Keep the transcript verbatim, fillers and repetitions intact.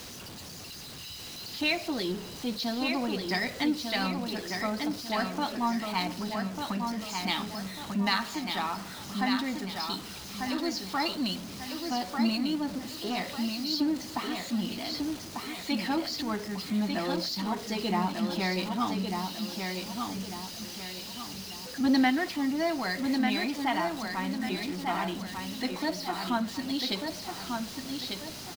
Carefully, they chiseled Carefully, away dirt and stone to expose a four-foot-long head with a pointed snout, massive jaw, hundreds of teeth. It was frightening, but Mary wasn't scared. She was fascinated. They coaxed workers from the village to help dig it out and carry it home. When the men returned to their work, when the Mary set out to find the creature's body. The cliffs were constantly shifting.